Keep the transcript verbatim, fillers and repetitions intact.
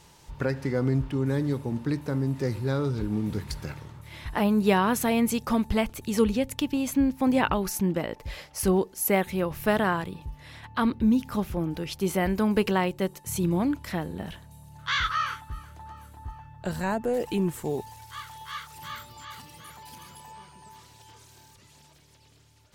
prácticamente un año completamente aislados del mundo externo. Ein Jahr seien sie komplett isoliert gewesen von der Außenwelt, so Sergio Ferrari. Am Mikrofon durch die Sendung begleitet Simon Keller. Rabe Info.